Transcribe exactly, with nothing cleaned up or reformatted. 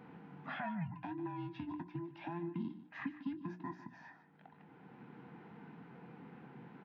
Hiring unknown agents can be tricky businesses.